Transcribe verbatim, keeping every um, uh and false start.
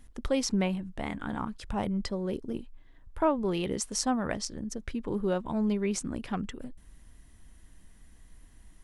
The place may have been unoccupied until lately. Probably it is the summer residence of people who have only recently come to it.